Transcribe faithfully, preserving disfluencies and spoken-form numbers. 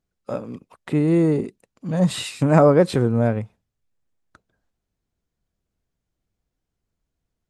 أم، اوكي. ماشي لا ما جاتش في دماغي.